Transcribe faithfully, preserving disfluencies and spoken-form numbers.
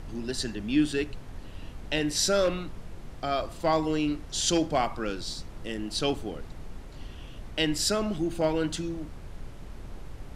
who listen to music, and some uh, following soap operas and so forth, and some who fall into